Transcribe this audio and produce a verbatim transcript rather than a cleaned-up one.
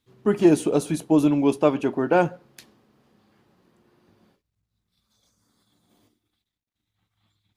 Por quê? A su- a sua esposa não gostava de acordar?